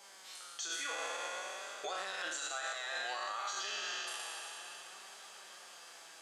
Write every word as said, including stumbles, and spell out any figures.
To fuel. What happens if I add more oxygen?